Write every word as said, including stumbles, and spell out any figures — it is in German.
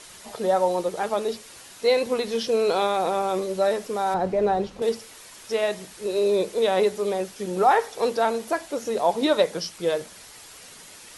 Aufklärung und das einfach nicht den politischen, äh, ähm, sag ich jetzt mal, Agenda entspricht, der äh, ja jetzt so Mainstream läuft und dann zack, ist sie auch hier weggespielt.